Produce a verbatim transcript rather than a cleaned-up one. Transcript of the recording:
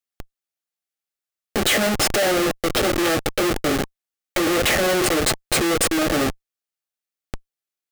He transformed the kidnapped infant and returns it to its mother.